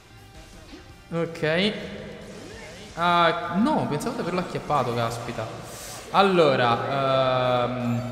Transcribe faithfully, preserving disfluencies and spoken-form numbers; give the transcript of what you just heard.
Ok. Uh, no, pensavo di averlo acchiappato, caspita. Allora, um,